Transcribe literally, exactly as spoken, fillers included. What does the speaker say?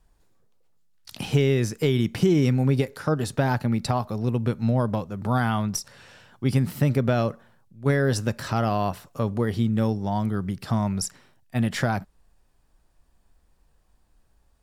his A D P. And when we get Curtis back and we talk a little bit more about the Browns, we can think about where is the cutoff of where he no longer becomes an attractive